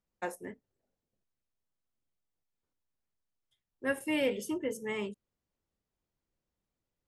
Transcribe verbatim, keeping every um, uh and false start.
né? Meu filho, simplesmente